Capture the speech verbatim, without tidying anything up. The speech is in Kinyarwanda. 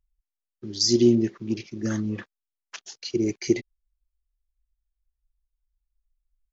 uzirinde kugira ikiganiro kirekire